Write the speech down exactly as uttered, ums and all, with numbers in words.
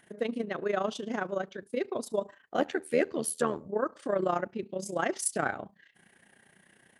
thinking that we all should have electric vehicles. Well, electric vehicles don't work for a lot of people's lifestyle.